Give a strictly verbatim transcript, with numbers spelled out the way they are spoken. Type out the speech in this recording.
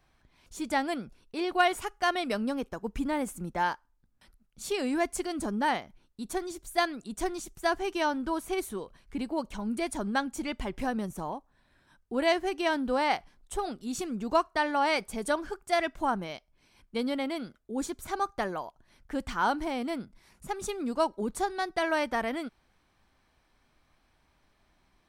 시장은 일괄 삭감을 명령했다고 비난했습니다. 시의회 측은 전날 이천이십삼 이천이십사 회계연도 세수 그리고 경제 전망치를 발표하면서 올해 회계연도에 총 이십육억 달러의 재정 흑자를 포함해 내년에는 오십삼억 달러, 그 다음 해에는 삼십육억 오천만 달러에 달하는